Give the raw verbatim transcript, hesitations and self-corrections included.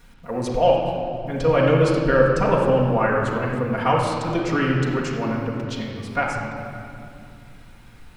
I was appalled, until I noticed a pair of telephone wires running from the house to the tree to which one end of the chain was fastened.